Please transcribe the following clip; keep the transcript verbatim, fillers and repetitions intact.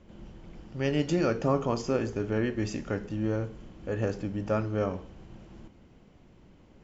managing a Town Council is the very basic criteria and has to be done well